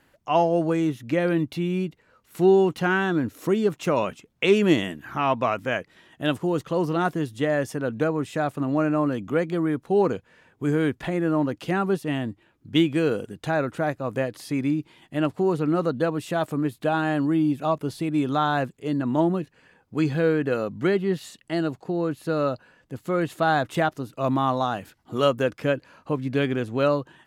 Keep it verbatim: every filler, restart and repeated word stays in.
always guaranteed, full-time and free of charge. Amen. How about that? And, of course, closing out this jazz set, a double shot from the one and only Gregory Porter. We heard Painted on the Canvas and Be Good, the title track of that C D. And, of course, another double shot from Miss Diane Reeves off the C D Live in the Moment. We heard uh, Bridges and, of course, uh, the first five chapters of my life. Love that cut. Hope you dug it as well.